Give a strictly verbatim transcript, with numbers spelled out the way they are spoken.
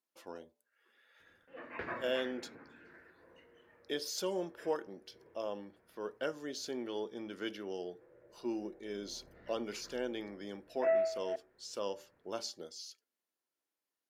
suffering. And it's so important um, for every single individual who is understanding the importance of selflessness